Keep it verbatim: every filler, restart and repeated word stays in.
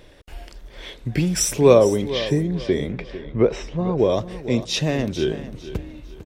Be slow in choosing, but slower in changing.